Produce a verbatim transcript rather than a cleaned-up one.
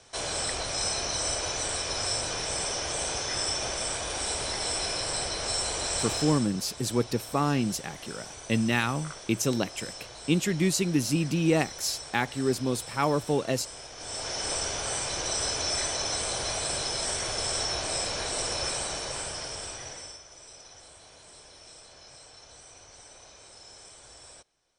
Performance is what defines Acura, and now it's electric. Introducing the Z D X, Acura's most powerful S U V.